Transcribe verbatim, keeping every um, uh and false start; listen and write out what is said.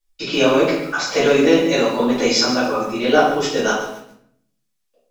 Txiki hauek asteroide edo kometa izandakoak direla uste da.